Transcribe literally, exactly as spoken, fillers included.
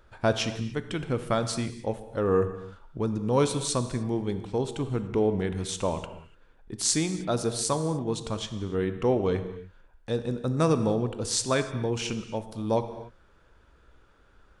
Had she convicted her fancy of error when the noise of something moving close to her door made her start? It seemed as if someone was touching the very doorway, and in another moment a slight motion of the lock